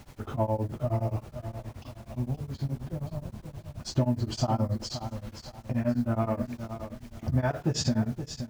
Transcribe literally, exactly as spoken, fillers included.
They're called uh, uh, what was it? Uh, Stones of Silence. And uh, uh, Matheson